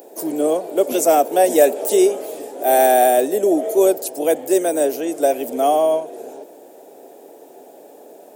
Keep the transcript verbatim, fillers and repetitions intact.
Kuna. Là, présentement, il y a le quai à l'île aux Coudes qui pourrait être déménagé de la Rive-Nord